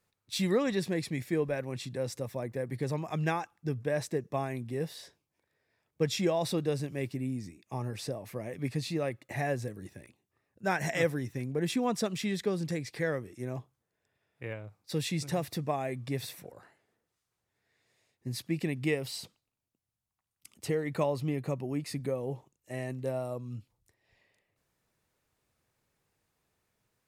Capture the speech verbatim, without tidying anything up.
she really just makes me feel bad when she does stuff like that because I'm I'm not the best at buying gifts, but she also doesn't make it easy on herself, right? Because she like has everything. Not everything, but if she wants something, she just goes and takes care of it, you know? Yeah. So she's tough to buy gifts for. And speaking of gifts, Terry calls me a couple weeks ago and um